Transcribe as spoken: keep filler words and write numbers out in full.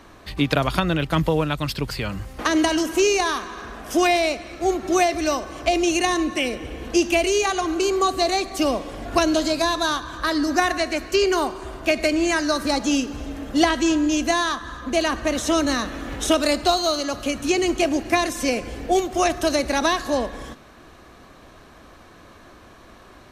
y trabajando en el campo o en la construcción. Andalucía fue un pueblo emigrante y quería los mismos derechos cuando llegaba al lugar de destino que tenían los de allí. La dignidad de las personas, sobre todo de los que tienen que buscarse un puesto de trabajo